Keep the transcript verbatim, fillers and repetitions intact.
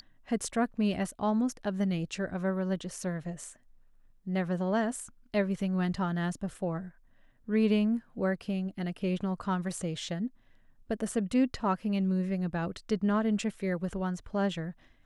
had struck me as almost of the nature of a religious service. Nevertheless, everything went on as before, reading, working, and occasional conversation, but the subdued talking and moving about did not interfere with one's pleasure,